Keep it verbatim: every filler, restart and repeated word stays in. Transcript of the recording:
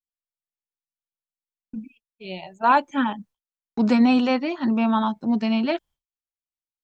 Tabii ki. Zaten bu deneyleri hani benim anlattığım bu deneyleri